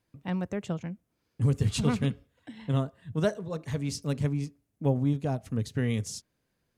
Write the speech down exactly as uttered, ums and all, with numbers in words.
And with their children. With their children. and all, well, that like have you like have you? Well, we've got from experience